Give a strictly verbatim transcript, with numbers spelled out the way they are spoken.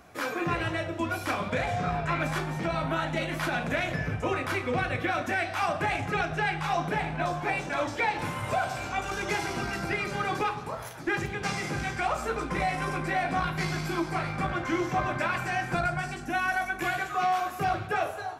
그만한 애들보다 선배 I'm a superstar Monday to Sunday 우리 친구와는 경쟁 all day 전쟁 all day no pain no gain 아무도 계속 없는지 물어봐 여지 끝없이 생각하고 수분대 누군데 맘이 더 super 너무 주 뭐보다 센 사람한테 잘하면 되는 뭐 so dope